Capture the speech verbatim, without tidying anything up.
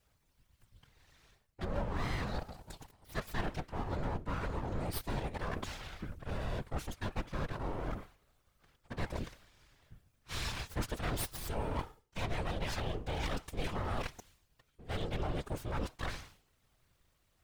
Veldig mange konfirmanter